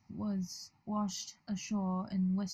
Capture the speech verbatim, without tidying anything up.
was washed ashore in West